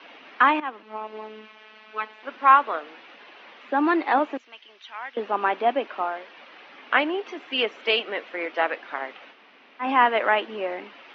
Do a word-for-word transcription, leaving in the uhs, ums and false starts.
I have a problem. What's the problem? Someone else is making charges on my debit card. I need to see a statement for your debit card. I have it right here.